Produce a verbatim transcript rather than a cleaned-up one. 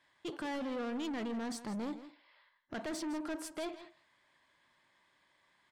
に帰るようになりましたね。私もかつて